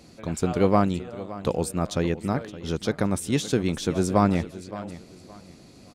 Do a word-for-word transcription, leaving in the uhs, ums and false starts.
koncentrowani. To oznacza jednak, że czeka nas jeszcze większe wyzwanie.